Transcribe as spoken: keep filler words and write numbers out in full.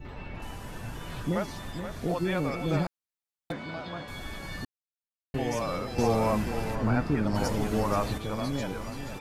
Men, men återigen, det här... På, på de här tiden man ska våra sociala medier.